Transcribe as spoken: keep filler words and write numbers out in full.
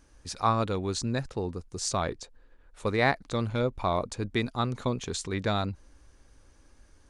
His ardour was nettled at the sight, for the act on her part had been unconsciously done.